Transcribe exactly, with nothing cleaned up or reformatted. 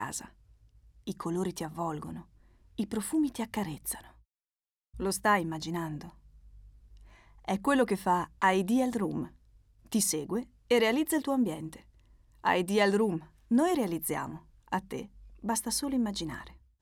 casa. I colori ti avvolgono, i profumi ti accarezzano. Lo stai immaginando? È quello che fa Ideal Room. Ti segue e realizza il tuo ambiente. Ideal Room, noi realizziamo. A te basta solo immaginare.